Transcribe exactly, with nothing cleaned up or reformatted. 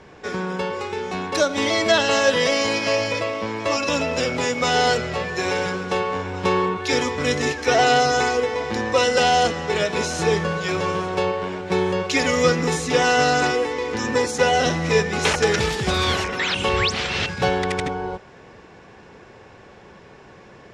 Camminare por donde me mandes, quiero predicar tu palabra, mi Señor. Quiero anunciar tu mensaje, mi Señor.